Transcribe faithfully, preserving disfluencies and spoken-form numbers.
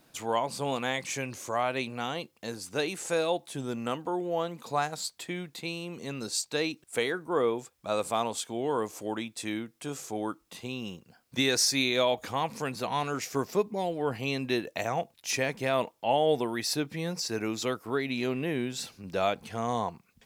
We're also in action Friday night as they fell to the number one Class two team in the state, Fairgrove, by the final score of forty-two to fourteen. The S C A All-Conference honors for football were handed out. Check out all the recipients at Ozark Radio News dot com.